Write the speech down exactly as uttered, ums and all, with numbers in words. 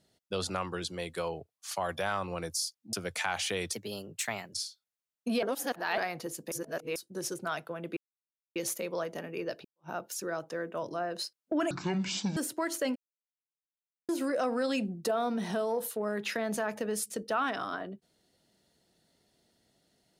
those numbers may go far down when it's to the cachet to being trans. Yeah, those that I anticipate that this is not going to be a stable identity that people have throughout their adult lives. When it comes to the sports thing, this is a really dumb hill for trans activists to die on.